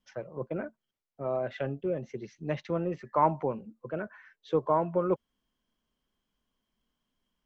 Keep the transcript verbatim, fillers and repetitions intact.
Sir ఓకేనా shunt and series. Next one is compound ఓకేనా. So compound లో